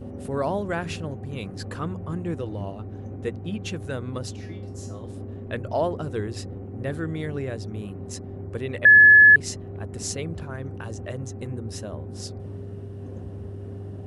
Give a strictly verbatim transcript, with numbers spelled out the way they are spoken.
For all rational beings come under the law that each of them must treat itself and all others never merely as means, but in every case at the same time as ends in themselves.